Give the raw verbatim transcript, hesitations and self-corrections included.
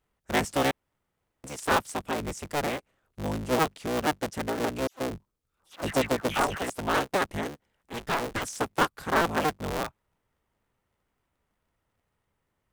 Restaurant जी साफ़ सफ़ाई ॾिसी करे मुंहिंजूं अखियूं रत छॾण लॻियूं। उते जेके बाउल इस्तेमाल पिया थियनि ऐं काउंटर सफ़ा ख़राब हालत में हुआ।